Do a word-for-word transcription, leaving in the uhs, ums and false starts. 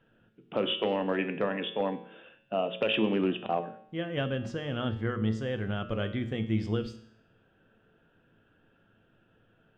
post-storm or even during a storm, uh, especially when we lose power. Yeah, yeah, I've been saying, I don't know if you heard me say it or not, but I do think these lifts